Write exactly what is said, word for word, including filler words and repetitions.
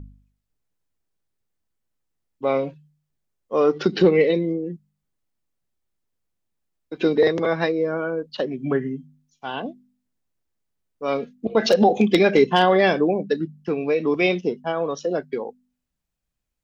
Vâng, ờ, thực thường thì em thực thường thì em ờ, hay ờ, chạy một mình sáng. Vâng, nhưng mà chạy bộ không tính là thể thao nha, đúng không? Tại vì thường với đối với em thể thao nó sẽ là kiểu